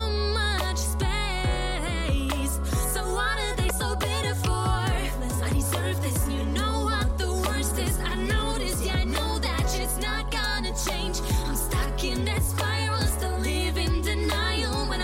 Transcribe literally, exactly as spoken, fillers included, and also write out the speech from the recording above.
much space. So what are they so bitter for? I deserve this, you know what the worst is. I notice, yeah, I know that shit's not gonna change. I'm stuck in that spiral, still live in denial when